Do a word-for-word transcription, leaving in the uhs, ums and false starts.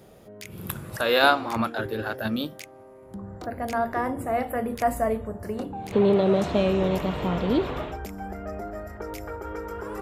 Saya Muhammad Ardil Hatami. Perkenalkan, saya Pradita Sari Putri. Ini nama saya Yunita Sari.